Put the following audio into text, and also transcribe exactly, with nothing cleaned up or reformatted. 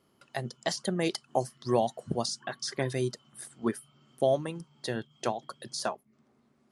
An estimate of rock was excavated with forming the dock itself.